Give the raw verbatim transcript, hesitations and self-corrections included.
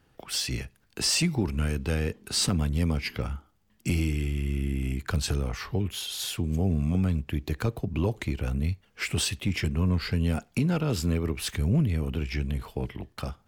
Rusije. Sigurno je da je sama Njemačka i kancelar Scholz su u ovom momentu itekako blokirani što se tiče donošenja i na razne Evropske unije određenih odluka.